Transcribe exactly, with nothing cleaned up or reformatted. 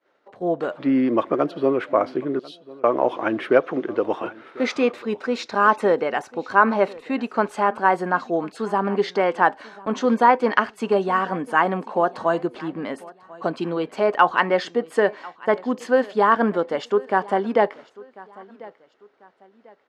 Probe. Die macht mir ganz besonders Spaß. Und das ist sozusagen auch ein Schwerpunkt in der Woche. Gesteht Friedrich Strate, der das Programmheft für die Konzertreise nach Rom zusammengestellt hat und schon seit den achtziger Jahren seinem Chor treu geblieben ist. Kontinuität auch an der Spitze. Seit gut zwölf Jahren wird der Stuttgarter Lieder